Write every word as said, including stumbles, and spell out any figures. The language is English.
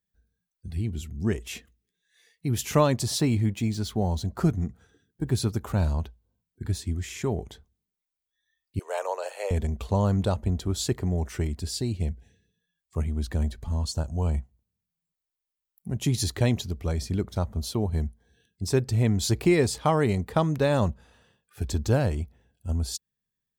And he was rich. He was trying to see who Jesus was and couldn't because of the crowd, because he was short. He ran on ahead and climbed up into a sycamore tree to see him, for he was going to pass that way. When Jesus came to the place, he looked up and saw him and said to him, "Zacchaeus, hurry and come down, for today I must..."